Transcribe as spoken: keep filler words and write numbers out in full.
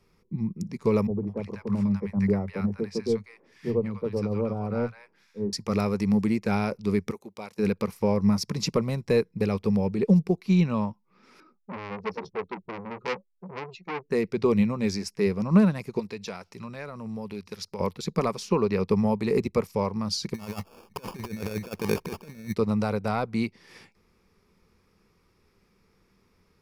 Mhmm, dico la mobilità mobilità profondamente profondamente cambiata, nel cambiata, nel senso che senso che io quando ho io quando ho iniziato a iniziato a lavorare, lavorare ehm, si parlava di mobilità, dovevi preoccuparti delle performance, principalmente dell'automobile, un pochino uhm, del trasporto pubblico. Le biciclette e i pedoni non esistevano, non erano neanche conteggiati, non erano un modo di trasporto, si parlava solo di automobile e di performance, che chiamava classi generalizzate del trattamento ad andare da A a B